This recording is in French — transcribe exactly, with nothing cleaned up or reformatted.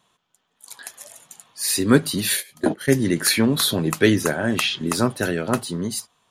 Ses motifs de prédilection sont les paysages, les intérieurs intimistes,